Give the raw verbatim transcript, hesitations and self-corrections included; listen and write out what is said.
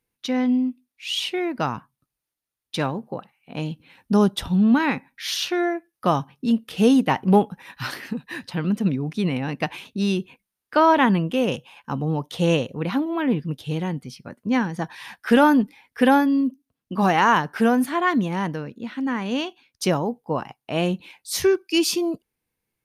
真是个酒鬼. 너 정말 是个 이 개이다. 뭐 잘못하면 욕이네요. 그러니까 이 거라는 게 아 뭐뭐 개 우리 한국말로 읽으면 개라는 뜻이거든요. 그래서 그런 그런 거야. 그런 사람이야. 너 이 하나의 酒鬼 술귀신